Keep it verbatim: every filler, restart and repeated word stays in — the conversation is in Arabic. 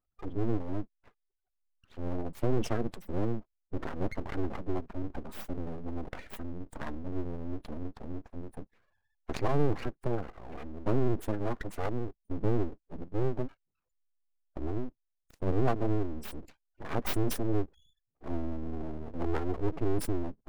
خليني معاك في مشاعر كتير بتعملك محمد أجمد وأنت بصلي وأنا بحسن تعلمني وأنت وأنت وأنت وأنت بتلاقي حتى يعني دايما في علاقة فعلا بين البين ده تمام ورجع دايما المسيح العكس مثلا لما ممكن مثلا